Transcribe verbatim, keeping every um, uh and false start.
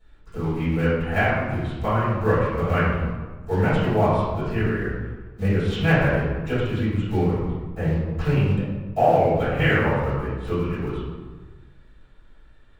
So he left half his fine brush behind him, for Master Wasp the Terrier made a snap at it just as he was going, and cleaned all the hair off of it so that it was